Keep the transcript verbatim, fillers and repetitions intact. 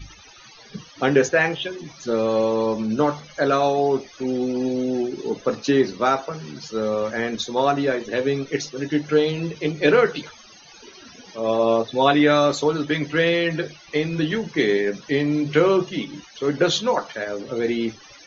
under sanctions, uh, not allowed to purchase weapons, uh, and Somalia is having its military trained in Eritrea. Uh, Somalia soldiers being trained in the U K, in Turkey, so it does not have a very